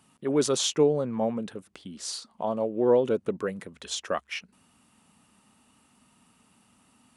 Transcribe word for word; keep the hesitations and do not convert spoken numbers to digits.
It was a stolen moment of peace on a world at the brink of destruction.